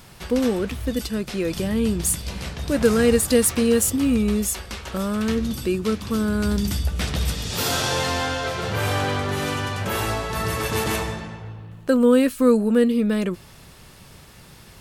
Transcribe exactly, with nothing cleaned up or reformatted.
board for the Tokyo Games. With the latest S B S News, I'm Biwa Kwan. The lawyer for a woman who made a